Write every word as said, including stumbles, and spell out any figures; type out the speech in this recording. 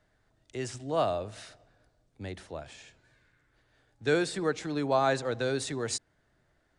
is love made flesh. Those who are truly wise are those who are